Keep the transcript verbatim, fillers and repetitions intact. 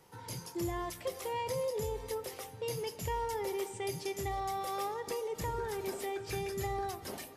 लाख कर ले तू इनकार सजना, दिलदार सजना।